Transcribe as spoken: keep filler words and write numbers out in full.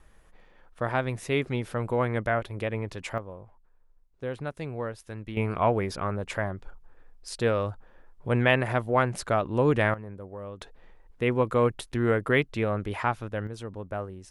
for having saved me from going about and getting into trouble. There is nothing worse than being always on the tramp. Still, when men have once got low down in the world, they will go t- through a great deal on behalf of their miserable bellies.